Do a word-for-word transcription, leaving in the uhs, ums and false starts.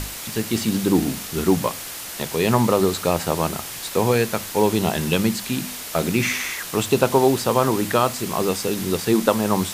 třicet tisíc druhů zhruba, jako jenom brazilská savana. Z toho je tak polovina endemických a když prostě takovou savanu vykácím a zase, zaseju tam jenom